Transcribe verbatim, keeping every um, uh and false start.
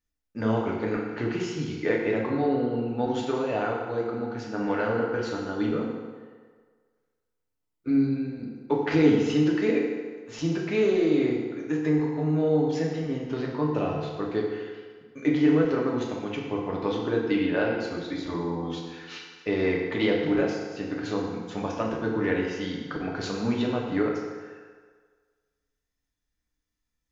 No, creo que no, creo que sí, e- era como un monstruo de agua y como que se enamora de una persona viva. Mm, ok, siento que, siento que tengo como sentimientos encontrados, porque Guillermo del Toro me gusta mucho por, por toda su creatividad y sus, y sus eh, criaturas. Siento que son, son bastante peculiares y, y como que son muy llamativas.